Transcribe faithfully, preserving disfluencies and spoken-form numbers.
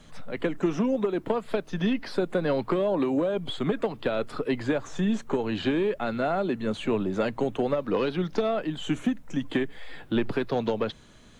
À quelques jours de l'épreuve fatidique, cette année encore, le web se met en quatre. Exercices, corrigés, annales et bien sûr les incontournables résultats. Il suffit de cliquer. Les prétendants bacheliers